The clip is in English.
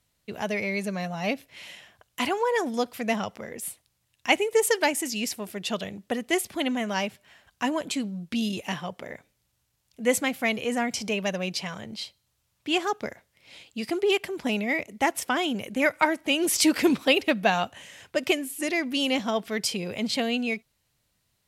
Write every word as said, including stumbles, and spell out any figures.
to other areas of my life, I don't want to look for the helpers. I think this advice is useful for children, but at this point in my life, I want to be a helper. This, my friend, is our Today by the Way challenge. Be a helper. You can be a complainer. That's fine. There are things to complain about, but consider being a helper too and showing your